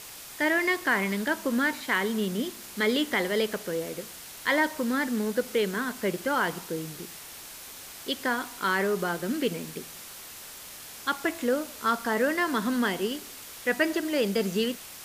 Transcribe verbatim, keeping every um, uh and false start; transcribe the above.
Corona కారణంగా కుమార్ శాలినిని మళ్ళీ కలవలేకపోయాడు. అలా కుమార్ మూగ ప్రేమ అక్కడితో ఆగిపోయింది. ఇక ఆరో భాగం వినండి. అప్పట్లో ఆ కరోనా మహమ్మారి ప్రపంచంలో ఎందరి జీవిత